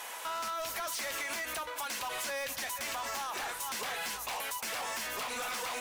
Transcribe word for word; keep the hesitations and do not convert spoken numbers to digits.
Oh, cause shaking it up and boxing, check the bumper. Right up, down, wrong and wrong,